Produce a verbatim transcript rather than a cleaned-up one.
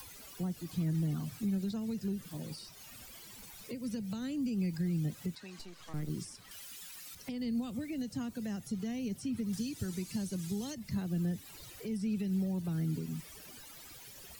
like you can now. You know, there's always loopholes. It was a binding agreement between two parties. And in what we're going to talk about today, it's even deeper because a blood covenant is even more binding.